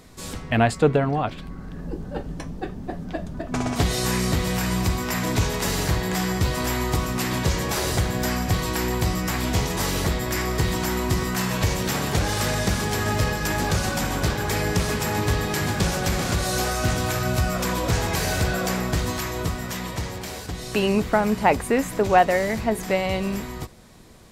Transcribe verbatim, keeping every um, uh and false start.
And I stood there and watched. Being from Texas, the weather has been